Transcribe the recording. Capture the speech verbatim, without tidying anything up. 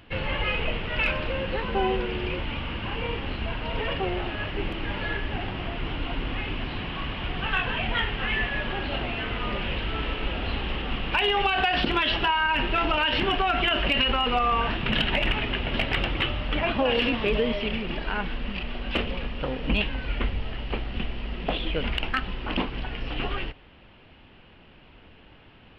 はい、お待たせしました。どうぞ足元を気をつけてどうぞ。はい。好哩背得行啊，走呢，行啊。